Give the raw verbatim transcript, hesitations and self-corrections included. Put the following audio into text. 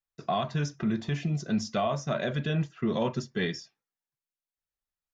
Artists, politicians and stars are evident throughout the space.